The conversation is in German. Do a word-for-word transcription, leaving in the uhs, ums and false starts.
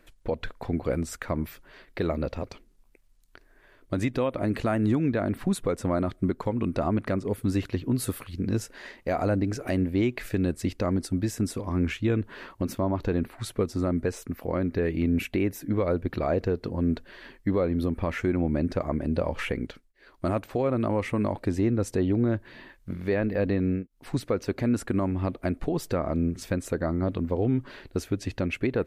Bot-Konkurrenzkampf gelandet hat. Man sieht dort einen kleinen Jungen, der einen Fußball zu Weihnachten bekommt und damit ganz offensichtlich unzufrieden ist. Er allerdings einen Weg findet, sich damit so ein bisschen zu arrangieren. Und zwar macht er den Fußball zu seinem besten Freund, der ihn stets überall begleitet und überall ihm so ein paar schöne Momente am Ende auch schenkt. Man hat vorher dann aber schon auch gesehen, dass der Junge, während er den Fußball zur Kenntnis genommen hat, ein Poster ans Fenster gehangen hat. Und warum, das wird sich dann später